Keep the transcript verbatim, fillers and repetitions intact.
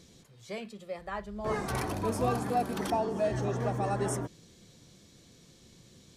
Gente, de verdade, mostra. Pessoal, estou aqui com o Paulo Betti hoje para falar desse